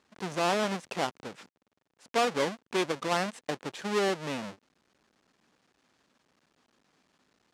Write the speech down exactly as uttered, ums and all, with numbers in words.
to Zion is captive. Spargo gave a glance at the two old men.